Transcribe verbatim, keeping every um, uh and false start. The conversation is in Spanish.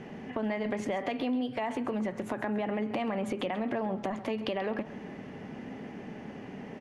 Cuando te presentaste aquí en mi casa y comenzaste fue a cambiarme el tema, ni siquiera me preguntaste qué era lo que